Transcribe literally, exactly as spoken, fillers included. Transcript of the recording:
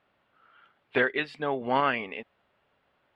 There is no wine in